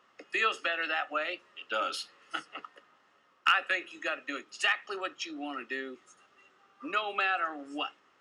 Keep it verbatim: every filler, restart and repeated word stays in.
Feels better that way. It does. I think you got to do exactly what you want to do, no matter what.